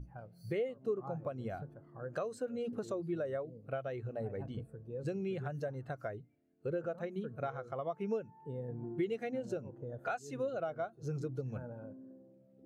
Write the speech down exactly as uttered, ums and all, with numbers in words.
बे टुर कम्पानिया गावसोरनि फोसाव बिलाइयाव रादाय होनाय बायदि जोंनि हान्जानि थाखाय रोगाथायनि राहा खालामाखैमोन। बेनिखायनो जों गासिबो रागा जोंजोबदोंमोन।